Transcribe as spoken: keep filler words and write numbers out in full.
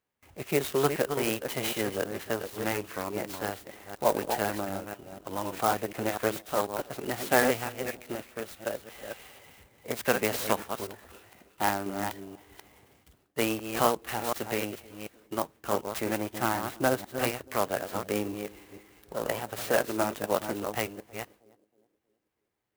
If you just look at the tissue that this is made from, it's uh, what we term a, a long fibre coniferous pulp. It doesn't necessarily have to be coniferous, but it's got to be a soft wood. And uh, the pulp has to be not pulped too many times. Most paper products are being, well, they have a certain amount of what in the paper.